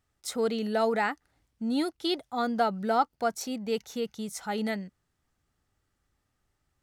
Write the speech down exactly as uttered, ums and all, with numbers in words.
छोरी लौरा new kid on the ब्लकपछि देखिएकी छैनन्।